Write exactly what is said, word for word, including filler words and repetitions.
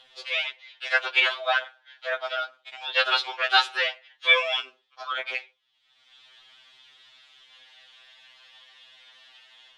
Sí, y tanto quería jugar, pero cuando ya te los completaste, fue un... ¿ahora qué?